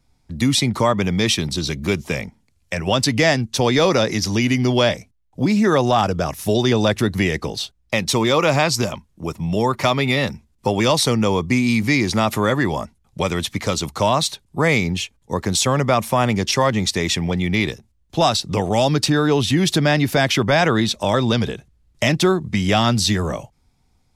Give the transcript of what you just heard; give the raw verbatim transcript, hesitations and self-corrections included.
Reducing carbon emissions is a good thing. And once again, Toyota is leading the way. We hear a lot about fully electric vehicles, and Toyota has them, with more coming in. But we also know a B E V is not for everyone, whether it's because of cost, range, or concern about finding a charging station when you need it. Plus, the raw materials used to manufacture batteries are limited. Enter Beyond Zero.